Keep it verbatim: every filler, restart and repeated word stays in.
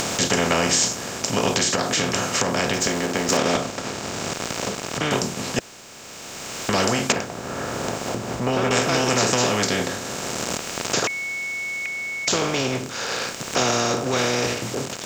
It's been a nice little distraction from editing and things like that. Mm. My week. More than, I, more than I thought I was doing. So I mean, uh, where